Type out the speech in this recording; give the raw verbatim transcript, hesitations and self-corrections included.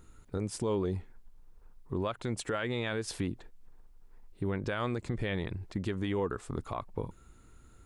Then slowly, reluctance dragging at his feet, he went down the companion to give the order for the cockboat.